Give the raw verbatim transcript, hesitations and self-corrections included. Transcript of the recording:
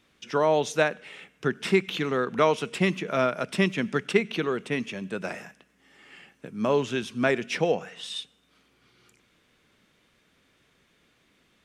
draws that particular, draws attention, uh, attention, particular attention to that. That Moses made a choice.